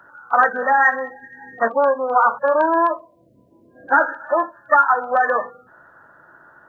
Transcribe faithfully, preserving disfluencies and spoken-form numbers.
رجلان تصوموا وأفطروا قد خف أوله